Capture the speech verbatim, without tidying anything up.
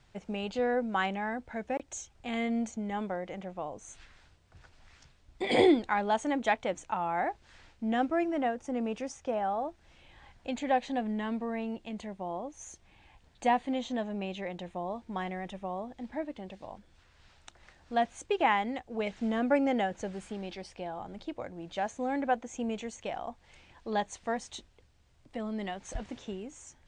with major, minor, perfect, and numbered intervals. Our lesson objectives are numbering the notes in a major scale, introduction of numbering intervals, definition of a major interval, minor interval, and perfect interval. Let's begin with numbering the notes of the C major scale on the keyboard. We just learned about the C major scale. Let's first fill in the notes of the keys.